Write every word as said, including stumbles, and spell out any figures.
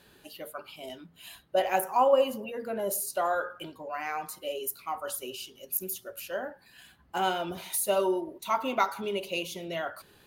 hear from him. But as always, we are going to start and ground today's conversation in some scripture. Um, so talking about communication, there are